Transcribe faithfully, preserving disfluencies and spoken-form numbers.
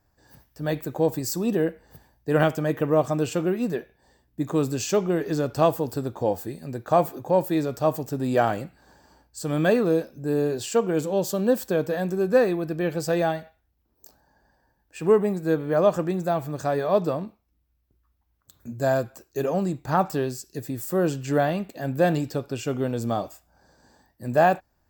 to make the coffee sweeter, they don't have to make a bracha on the sugar either, because the sugar is a tafel to the coffee, and the coffee is a tafel to the yain. So memele, the sugar is also nifter at the end of the day with the birchas hayayin. Shabur brings the halacha brings down from the Chaya Adam that it only patters if he first drank and then he took the sugar in his mouth. In that